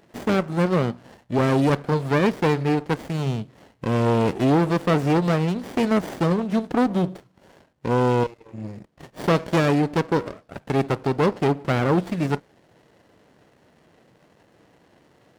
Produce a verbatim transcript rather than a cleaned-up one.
sabe, né, mano? E aí a conversa é meio que assim, é, eu vou fazer uma encenação de um produto. É, só que aí o que a treta toda é o que? O cara utiliza